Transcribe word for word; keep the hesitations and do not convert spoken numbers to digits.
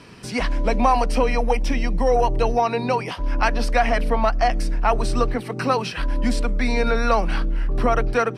Yeah, like mama told you, wait till you grow up, don't wanna know ya. I just got head from my ex, I was looking for closure. Used to being alone, product of the